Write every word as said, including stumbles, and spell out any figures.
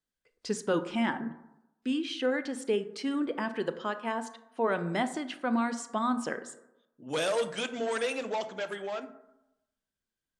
to Spokane. Be sure to stay tuned after the podcast for a message from our sponsors. Well, good morning and welcome everyone.